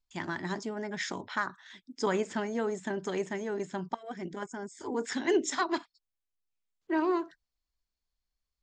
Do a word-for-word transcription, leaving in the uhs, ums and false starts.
填了，然后就用那个手帕左一层右一层，左一层右一层，包了很多层，四五层，你知道吗？然后